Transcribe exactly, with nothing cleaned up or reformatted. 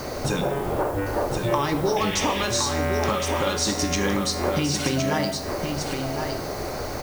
I warned Thomas. I warned Thomas. Courtesy to James. He's been late. He's been late.